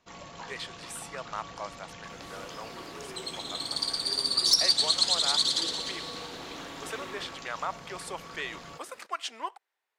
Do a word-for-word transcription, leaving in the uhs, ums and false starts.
deixa de se amar por causa das pernas dela, não se comportar com as. É igual namorar comigo. Você não deixa de me amar porque eu sou feio. Você continua